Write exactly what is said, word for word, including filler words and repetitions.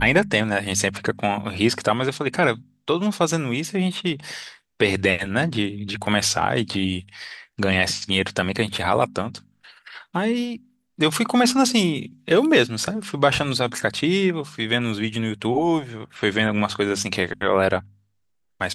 Ainda tem, né? A gente sempre fica com o risco e tal, mas eu falei, cara, todo mundo fazendo isso, a gente perdendo, né? De, de começar e de ganhar esse dinheiro também que a gente rala tanto. Aí eu fui começando assim, eu mesmo, sabe? Fui baixando os aplicativos, fui vendo uns vídeos no YouTube, fui vendo algumas coisas assim que a galera mais